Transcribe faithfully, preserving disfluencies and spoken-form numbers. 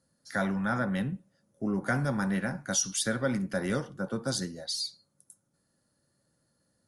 escalonadament, col·locant de manera que s'observa l'interior de totes elles.